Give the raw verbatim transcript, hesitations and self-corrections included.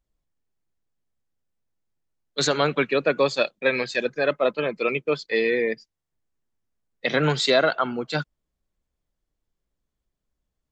O sea, man, cualquier otra cosa, renunciar a tener aparatos electrónicos es, es renunciar a muchas